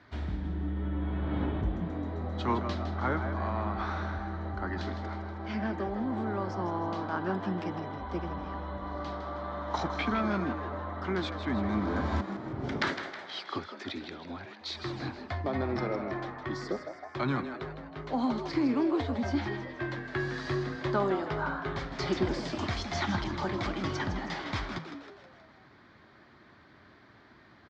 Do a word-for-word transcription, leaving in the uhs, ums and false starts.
저 가요? 아, 가기 싫다. 배가 너무 불러서 라면 판게는 못 되겠네요. 커피라면 클래식도 있는데. 이것들이 영화를 찍나? 만나는 사람 있어? 아니요. 와, 어떻게 이런 걸 속이지? 떠올려봐. 되기도 쓰고 비참하게 버려버린 장면을.